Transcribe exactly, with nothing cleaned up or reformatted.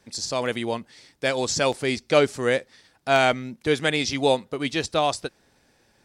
to sign whatever you want. They're all selfies. Go for it. Um, do as many as you want. But we just ask that